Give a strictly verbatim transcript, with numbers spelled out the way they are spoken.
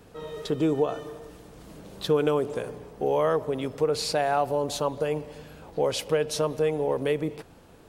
To do what? To anoint them. Or when you put a salve on something or spread something or maybe